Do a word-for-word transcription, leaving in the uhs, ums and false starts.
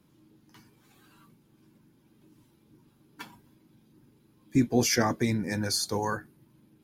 People shopping in a store.